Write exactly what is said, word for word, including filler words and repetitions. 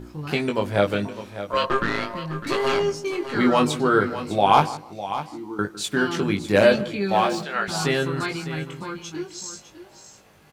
kingdom of heaven. We once were lost. We were spiritually dead, lost in our sins.